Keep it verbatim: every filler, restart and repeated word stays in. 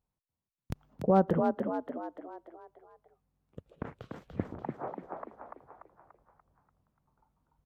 Cuatro. Cuatro. Cuatro. Cuatro. Cuatro. Cuatro.